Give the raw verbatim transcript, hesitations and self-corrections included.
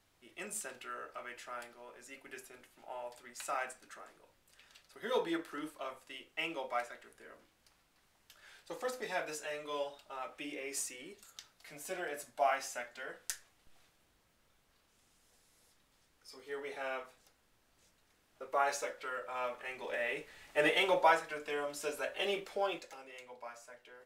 the incenter of a triangle is equidistant from all three sides of the triangle. So here will be a proof of the angle bisector theorem. So first we have this angle uh, B A C. Consider its bisector. So here we have the bisector of angle A. And the angle bisector theorem says that any point on the angle bisector